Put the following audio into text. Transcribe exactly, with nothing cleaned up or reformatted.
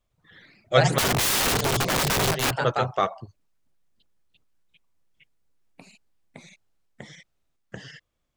Ótimo bater um papo.